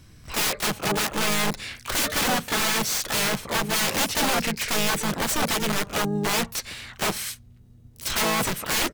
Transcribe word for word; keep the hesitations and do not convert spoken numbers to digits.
part of a wetland, clear-cutting a forest of over eighteen hundred trees, and also digging up a lot of tons of earth.